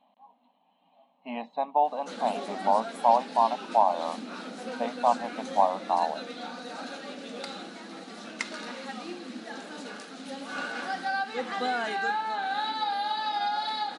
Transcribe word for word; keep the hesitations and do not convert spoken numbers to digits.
He assembled and trained a large polyphonic choir based on his acquired knowledge. Goodbye, goodbye.